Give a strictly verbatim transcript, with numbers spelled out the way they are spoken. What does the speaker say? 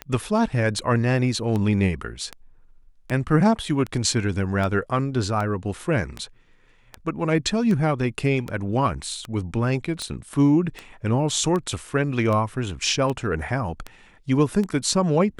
The flatheads are Nanny's only neighbors, and perhaps you would consider them rather undesirable friends. But when I tell you how they came at once with blankets and food and all sorts of friendly offers of shelter and help, you will think that some white